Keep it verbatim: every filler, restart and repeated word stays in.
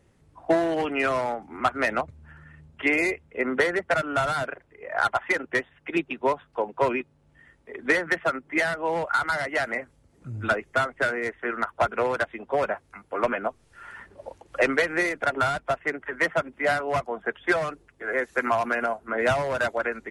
junio, más o menos, que en vez de trasladar a pacientes críticos con COVID desde Santiago a Magallanes, mm. la distancia debe ser unas cuatro horas, cinco horas, por lo menos, en vez de trasladar pacientes de Santiago a Concepción, que debe ser más o menos media hora, cuarenta